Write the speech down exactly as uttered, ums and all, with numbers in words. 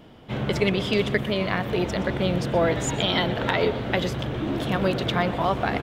It's going to be huge for Canadian athletes and for Canadian sports, and I, I just can't wait to try and qualify.